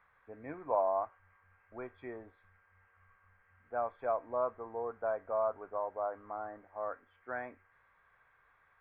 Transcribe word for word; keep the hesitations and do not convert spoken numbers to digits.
the new law, which is, thou shalt love the Lord thy God with all thy mind, heart, and strength,